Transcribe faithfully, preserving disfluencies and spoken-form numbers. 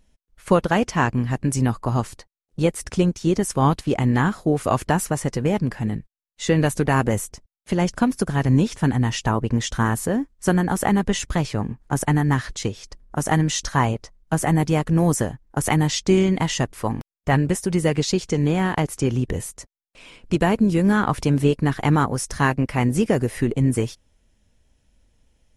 Vor drei Tagen hatten sie noch gehofft. Jetzt klingt jedes Wort wie ein Nachruf auf das, was hätte werden können. Schön, dass du da bist. Vielleicht kommst du gerade nicht von einer staubigen Straße, sondern aus einer Besprechung, aus einer Nachtschicht, aus einem Streit, aus einer Diagnose, aus einer stillen Erschöpfung. Dann bist du dieser Geschichte näher, als dir lieb ist. Die beiden Jünger auf dem Weg nach Emmaus tragen kein Siegergefühl in sich.